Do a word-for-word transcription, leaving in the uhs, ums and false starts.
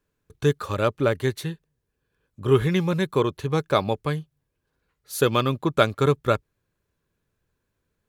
ମୋତେ ଖରାପ ଲାଗେ ଯେ ଗୃହିଣୀମାନେ କରୁଥିବା କାମ ପାଇଁ ସେମାନଙ୍କୁ ତାଙ୍କର ପ୍ରା